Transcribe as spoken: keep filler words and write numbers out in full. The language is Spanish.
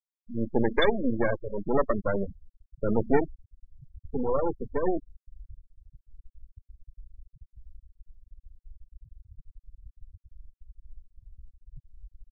y se me cae y ya se rompió la pantalla. O sea, no quiero como va de que cae.